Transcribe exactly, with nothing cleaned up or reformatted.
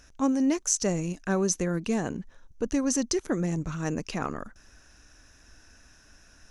On the next day, I was there again, but there was a different man behind the counter.